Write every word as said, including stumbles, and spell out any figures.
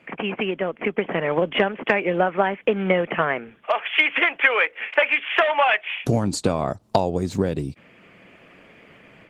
T C Adult Supercenter will jumpstart your love life in no time. Oh, she's into it. Thank you so much. Porn star, always ready.